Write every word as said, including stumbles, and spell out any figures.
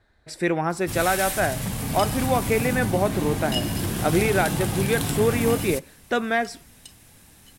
फिर वहाँ से चला जाता है और फिर वो अकेले में बहुत रोता है। अगली रात जब जूलियट सो रही होती है तब मैक्स